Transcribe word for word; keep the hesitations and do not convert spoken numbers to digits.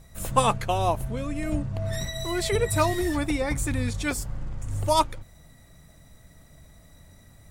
Fuck off, will you? Unless you're gonna tell me where the exit is, just fuck